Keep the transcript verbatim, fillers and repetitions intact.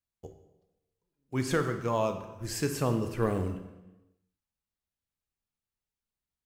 We serve a God who sits on the throne,